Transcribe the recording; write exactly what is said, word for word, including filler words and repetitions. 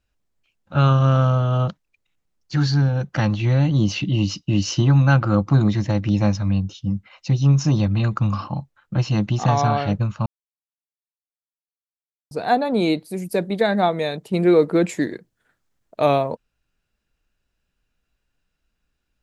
呃，就是感觉与其与其与其用那个，不如就在 B 站上面听，就音质也没有更好，而且 B 站上还啊，更方。哎，那你就是在 B 站上面听这个歌曲，呃，